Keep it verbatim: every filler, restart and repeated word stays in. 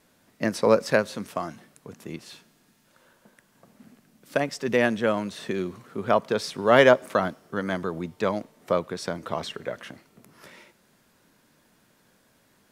And so let's have some fun with these. Thanks to Dan Jones, who, who helped us right up front. Remember, we don't focus on cost reduction.